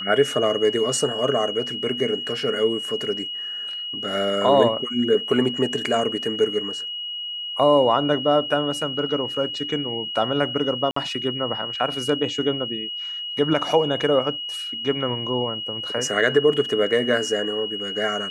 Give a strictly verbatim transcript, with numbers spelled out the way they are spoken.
عارفها العربية دي، وأصلا حوار العربيات البرجر انتشر قوي الفترة دي بقى، بين اه كل كل مية متر تلاقي عربيتين برجر مثلا. اه وعندك بقى بتعمل مثلا برجر وفرايد تشيكن، وبتعمل لك برجر بقى محشي جبنه بقى، مش عارف ازاي بيحشوا جبنه، بيجيب لك حقنه كده ويحط في الجبنه من جوه، انت متخيل؟ بس الحاجات دي برضو بتبقى جاية جاهزة، يعني هو بيبقى جاي على